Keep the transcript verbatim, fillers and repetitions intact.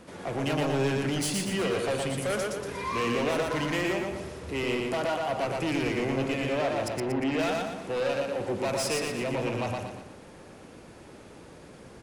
Acuñamos desde el principio de Housing First, del hogar primero, eh, para, a partir de que uno tiene el hogar, la seguridad, poder ocuparse, digamos, de los más